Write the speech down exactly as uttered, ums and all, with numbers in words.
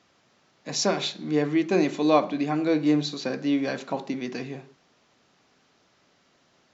As such, we have written a follow-up to the Hunger Games society we have cultivated here.